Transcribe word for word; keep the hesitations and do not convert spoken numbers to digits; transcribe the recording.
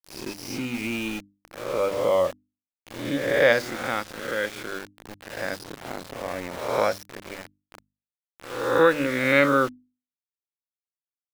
the T V, uh, capacitance pressure, capacitance volume, plus again. Important to remember